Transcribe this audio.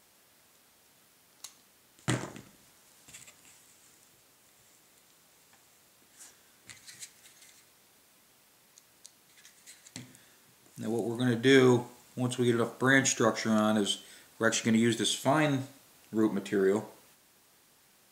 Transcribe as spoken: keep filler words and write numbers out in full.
Now what we're going to do, once we get enough branch structure on, is we're actually going to use this fine root material